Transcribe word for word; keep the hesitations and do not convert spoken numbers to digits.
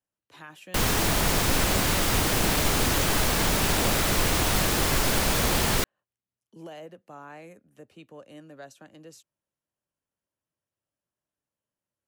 passion. Led by the people in the restaurant industry.